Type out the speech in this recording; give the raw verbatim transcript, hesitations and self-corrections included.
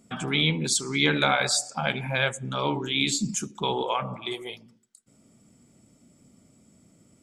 dream is realized, I'll have no reason to go on living.